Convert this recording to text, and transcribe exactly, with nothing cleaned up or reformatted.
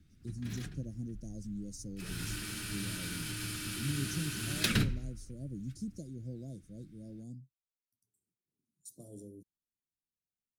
if you just put one hundred thousand U S soldiers through L one. I mean, it changed all their lives forever. You keep that your whole life, right? Your L one? Expires every